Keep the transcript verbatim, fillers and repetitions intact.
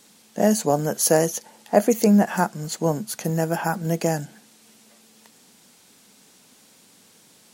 There's one that says, everything that happens once can never happen again.